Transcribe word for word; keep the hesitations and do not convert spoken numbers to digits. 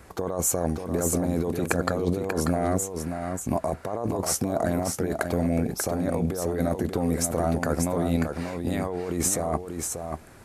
ktorá sa viac menej dotýka každého z nás. No a paradoxne aj napriek tomu sa neobjavuje na titulných stránkach novín, nehovorí sa